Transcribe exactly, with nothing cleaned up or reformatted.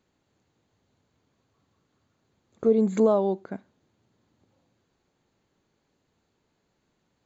корень зла okko